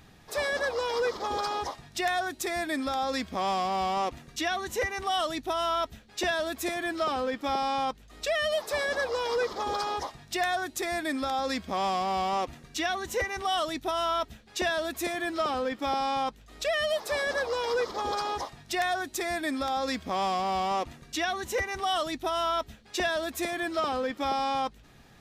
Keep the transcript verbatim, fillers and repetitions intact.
Gelatin and lollipop. Gelatin and lollipop. Gelatin and lollipop. Gelatin and lollipop. Gelatin and lollipop. Gelatin and lollipop. Gelatin and lollipop. Gelatin and lollipop. Gelatin and lollipop. Gelatin and lollipop. Gelatin and lollipop. Gelatin and lollipop.